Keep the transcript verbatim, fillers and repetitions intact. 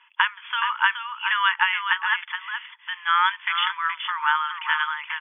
I'm so, I'm, you know, I, I left, I left the non-fiction world for a while. I was kind of like,